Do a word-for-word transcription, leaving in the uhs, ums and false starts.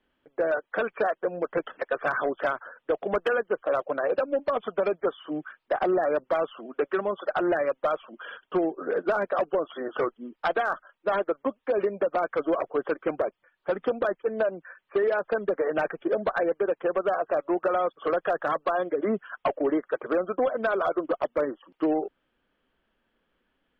da kalca din mu take a ƙasa Hausa da kuma darajar sarakuna. Idan mun ba su darajar su da Allah ya ba su da girman su da Allah ya ba su to za ka ga abubuwan su yi sauki. A da za ka ga duk garin da za ka zo akwai sarkin baki. Sarkin bakin nan sai ya san daga ina kake, in ba a yarda da kai ba za a sa dogara su raka ka har bayan gari a kore ka tafi. Yanzu duk wa'annan al'adun da abban su to